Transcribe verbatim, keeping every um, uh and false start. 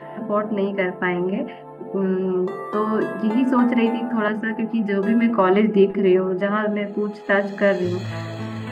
Afford नहीं कर पाएंगे। तो यही सोच रही थी थोड़ा सा, क्योंकि जो भी मैं कॉलेज देख रही हूँ, जहाँ मैं पूछताछ कर रही हूँ,